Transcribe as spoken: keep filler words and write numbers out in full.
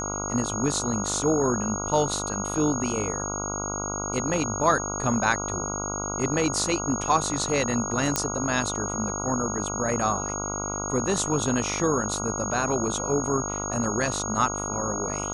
and his whistling soared and pulsed and filled the air. It made Bart come back to him. It made Satan toss his head and glance at the master from the corner of his bright eye, for this was an assurance that the battle was over and the rest not far away.